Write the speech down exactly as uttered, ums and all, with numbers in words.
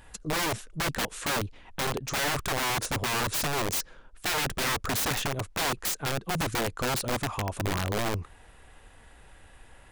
Loath, we got free and drove towards the Hall of Science, followed by a procession of bikes and other vehicles over half a mile long.